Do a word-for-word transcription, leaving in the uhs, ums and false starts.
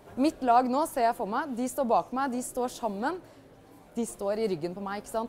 Mitt lag nå ser jeg for meg, de står bak meg, de står sammen, de står i ryggen på meg, ikke sant?